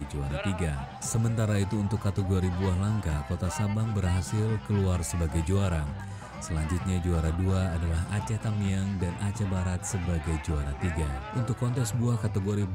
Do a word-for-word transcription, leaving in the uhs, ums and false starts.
juara tiga. Sementara itu untuk kategori buah langka, Kota Sabang berhasil keluar sebagai juara. Selanjutnya juara dua adalah Aceh Tamiang dan Aceh Barat sebagai juara tiga. Untuk kontes buah kategori